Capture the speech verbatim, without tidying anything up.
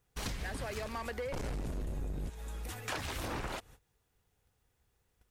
That's why your mama dead.